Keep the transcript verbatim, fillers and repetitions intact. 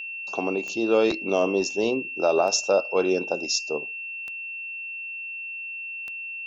Komunikiloj nomis lin "la lasta orientalisto".